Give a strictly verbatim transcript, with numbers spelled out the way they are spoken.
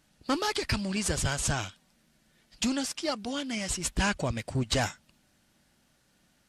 Mamake akamuuliza sasa, "Juu nasikia bwana ya sister yako amekuja."